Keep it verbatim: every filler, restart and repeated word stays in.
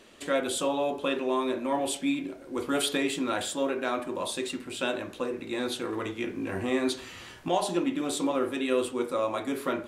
Tried to solo, played along at normal speed with Riff Station, and I slowed it down to about sixty percent and played it again so everybody get it in their hands. I'm also going to be doing some other videos with uh, my good friend